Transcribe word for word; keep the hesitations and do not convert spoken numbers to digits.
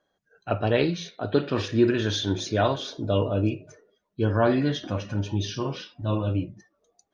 Apareix a tots els llibres essencials del hadit i rotlles dels transmissors del hadit.